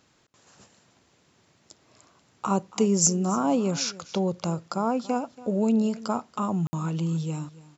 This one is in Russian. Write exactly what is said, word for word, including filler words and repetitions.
а ты знаешь кто такая оника амалия